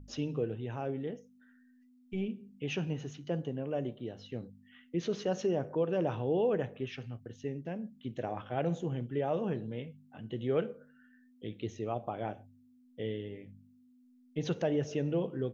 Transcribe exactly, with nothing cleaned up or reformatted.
cinco de los días hábiles, y ellos necesitan tener la liquidación. Eso se hace de acuerdo a las horas que ellos nos presentan, que trabajaron sus empleados el mes anterior, el que se va a pagar. Eh, eso estaría siendo lo